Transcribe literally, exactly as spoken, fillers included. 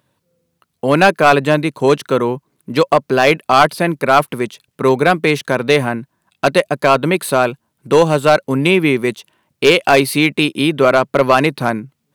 ਉਹਨਾਂ ਕਾਲਜਾਂ ਦੀ ਖੋਜ ਕਰੋ ਜੋ ਅਪਲਾਈਡ ਆਰਟਸ ਐਂਡ ਕਰਾਫਟ ਵਿੱਚ ਪ੍ਰੋਗਰਾਮ ਪੇਸ਼ ਕਰਦੇ ਹਨ ਅਤੇ ਅਕਾਦਮਿਕ ਸਾਲ ਦੋ ਹਜ਼ਾਰ ਉੱਨੀ ਵੀਹ ਵਿੱਚ ਏ ਆਈ ਸੀ ਟੀ ਈ ਦੁਆਰਾ ਪ੍ਰਵਾਨਿਤ ਹਨ।